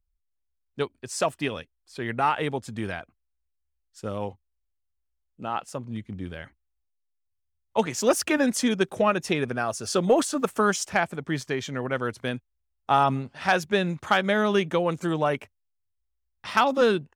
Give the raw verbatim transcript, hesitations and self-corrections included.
Nope, it's self-dealing. So you're not able to do that. So not something you can do there. Okay, so let's get into the quantitative analysis. So most of the first half of the presentation, or whatever it's been, um, has been primarily going through like how the